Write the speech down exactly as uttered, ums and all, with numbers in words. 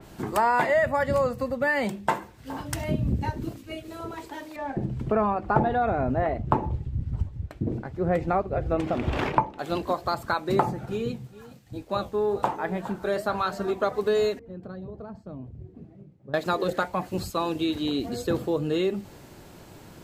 Lá, ei, Valdiloso, tudo bem? Tudo bem, tá tudo bem não, mas tá melhorando. Pronto, tá melhorando, né? Aqui o Reginaldo ajudando também. Ajudando a cortar as cabeças aqui, enquanto a gente impressa a massa ali para poder entrar em outra ação. O Reginaldo está com a função de, de, de ser o forneiro.